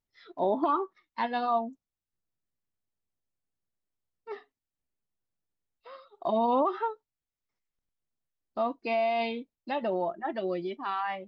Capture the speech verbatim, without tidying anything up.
Ủa, alo. Ủa, ok. Nói đùa, nói đùa vậy thôi.